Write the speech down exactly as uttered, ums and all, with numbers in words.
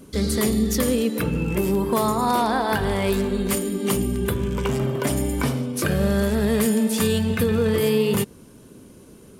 人沉醉不怀疑，曾经对